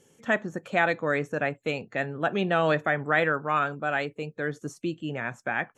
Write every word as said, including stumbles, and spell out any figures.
types of categories that I think, and let me know if I'm right or wrong, but I think there's the speaking aspect.